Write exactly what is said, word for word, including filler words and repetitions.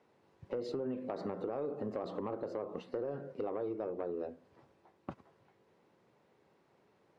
És l'únic pas natural entre les comarques de la Costera i la Vall d'Albaida.